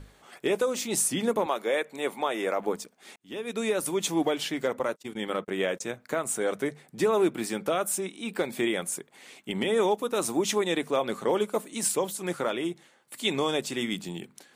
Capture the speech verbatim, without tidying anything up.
Это очень сильно помогает мне в моей работе. Я веду и озвучиваю большие корпоративные мероприятия, концерты, деловые презентации и конференции. Имею опыт озвучивания рекламных роликов и собственных ролей в кино и на телевидении.